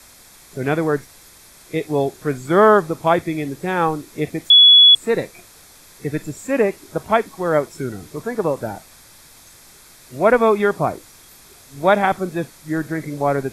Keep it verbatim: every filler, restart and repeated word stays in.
So in other words, it will preserve the piping in the town if it's acidic. If it's acidic, the pipes wear out sooner. So think about that. What about your pipes? What happens if you're drinking water that's